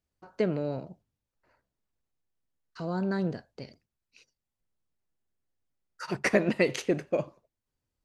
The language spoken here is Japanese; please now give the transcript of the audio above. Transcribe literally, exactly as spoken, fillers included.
っても変わんないんだって。わかんないけど。